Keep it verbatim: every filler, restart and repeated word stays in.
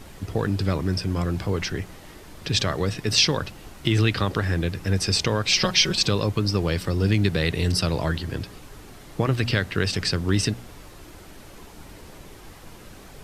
important developments in modern poetry. To start with, it's short, easily comprehended, and its historic structure still opens the way for living debate and subtle argument. One of the characteristics of recent